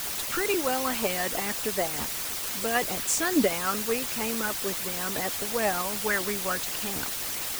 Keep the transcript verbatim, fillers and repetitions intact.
pretty well ahead after that, but at sundown we came up with them at the well where we were to camp.